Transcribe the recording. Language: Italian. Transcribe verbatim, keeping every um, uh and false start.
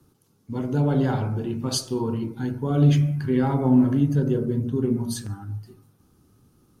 Guardava gli alberi, i pastori, ai quali creava una vita di avventure emozionanti.